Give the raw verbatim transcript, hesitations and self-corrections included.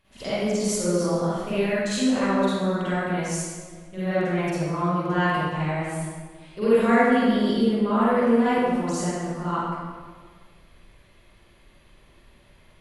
Ed's disposal, a fair two hours' warm darkness, November nights are long and black in Paris. It would hardly be even moderately light before seven o'clock.